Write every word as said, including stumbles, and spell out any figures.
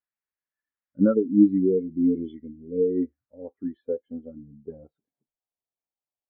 Another easy way to do it is you can lay all three sections on your desk